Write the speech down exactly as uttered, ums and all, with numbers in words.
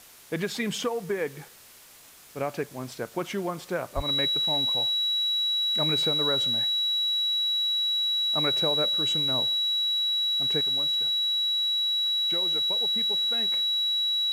It just seems so big, but I'll take one step. What's your one step? I'm going to make the phone call. I'm going to send the resume. I'm going to tell that person no. I'm taking one step. Joseph, what will people think